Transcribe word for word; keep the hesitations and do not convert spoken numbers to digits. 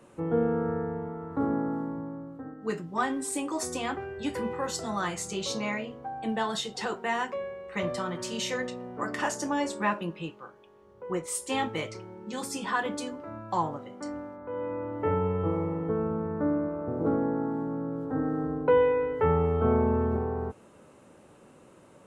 With one single stamp, you can personalize stationery, embellish a tote bag, print on a t-shirt, or customize wrapping paper. With Stamp It, you'll see how to do all of it.